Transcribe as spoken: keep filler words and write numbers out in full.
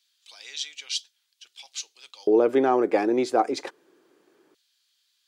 players who just, just pops up with a goal every now and again, and he's that he's